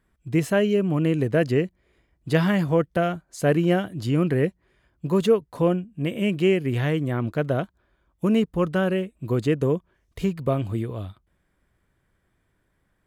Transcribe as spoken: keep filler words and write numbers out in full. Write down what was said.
ᱫᱮᱥᱟᱹᱤᱭ ᱢᱚᱱᱮ ᱞᱮᱫᱟ ᱡᱮ ᱡᱟᱦᱟᱭ ᱦᱚᱲᱴᱟᱜ ᱥᱟᱹᱨᱤᱭᱟᱜ ᱡᱤᱭᱚᱱᱨᱮ ᱜᱚᱡᱚᱜ ᱠᱷᱚᱱ ᱱᱮᱜᱼᱮ ᱜᱮ ᱨᱤᱦᱟᱹᱭᱮ ᱧᱟᱢ ᱠᱟᱫᱟ, ᱩᱱᱤ ᱯᱚᱨᱫᱟ ᱨᱮ ᱜᱚᱡᱮ ᱫᱚ ᱴᱷᱤᱠ ᱵᱟᱝ ᱦᱩᱭᱩᱜᱼᱟ ᱾